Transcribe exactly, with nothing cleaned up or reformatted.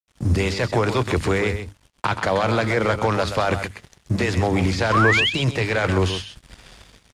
de ese acuerdo, que fue acabar la guerra con las FARC, desmovilizarlos, integrarlos